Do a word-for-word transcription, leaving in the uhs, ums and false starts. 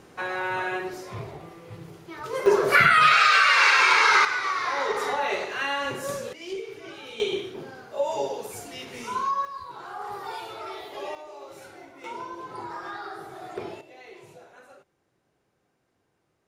And this one. Oh, tired and sleepy. Oh, sleepy.